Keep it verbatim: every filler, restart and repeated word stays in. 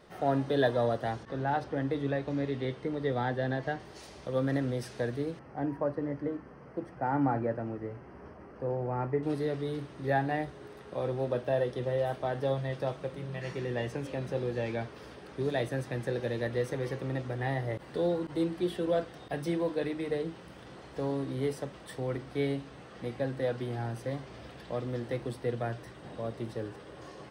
Phone पे लगा हुआ था। तो लास्ट ट्वेंटी जुलाई को मेरी डेट थी, मुझे वहाँ जाना था और वो मैंने मिस कर दी। अनफॉर्चुनेटली कुछ काम आ गया था मुझे, तो वहाँ पे मुझे अभी जाना है और वो बता रहे कि भाई आप आ जाओ, नहीं तो आपका तीन महीने के लिए लाइसेंस कैंसिल हो जाएगा। क्यों लाइसेंस कैंसिल करेगा, जैसे वैसे तो मैंने बनाया है। तो दिन की शुरुआत अजीब व गरीबी रही। तो ये सब छोड़ के निकलते अभी यहाँ से और मिलते कुछ देर बाद बहुत ही जल्द।